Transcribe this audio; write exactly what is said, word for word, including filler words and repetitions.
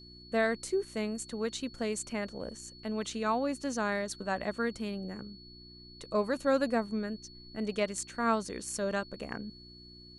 There are two things to which he plays Tantalus, and which he always desires without ever attaining them: to overthrow the government, and to get his trousers sewed up again.